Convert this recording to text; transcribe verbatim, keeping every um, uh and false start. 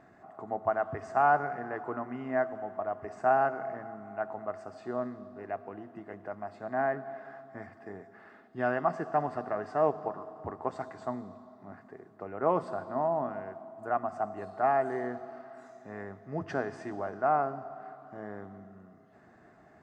como para pesar en la economía, como para pesar en la conversación de la política internacional. Este, y además estamos atravesados por, por cosas que son este, dolorosas, ¿no? Eh, dramas ambientales, eh, mucha desigualdad. Eh,